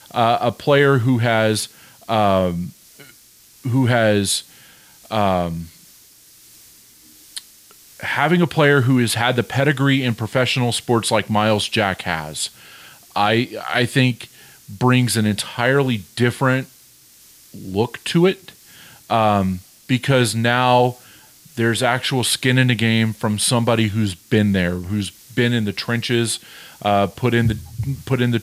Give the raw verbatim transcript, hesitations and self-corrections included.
uh, a player who has um, who has um, having a player who has had the pedigree in professional sports like Myles Jack has, I I think brings an entirely different look to it, um, because now there's actual skin in the game from somebody who's been there, who's been in the trenches, uh, put in the put in the